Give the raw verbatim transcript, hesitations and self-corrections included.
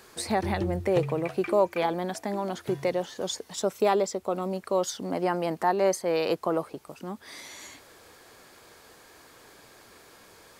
Sea realmente ecológico, que al menos tenga unos criterios sociales, económicos, medioambientales, eh, ecológicos, ¿no?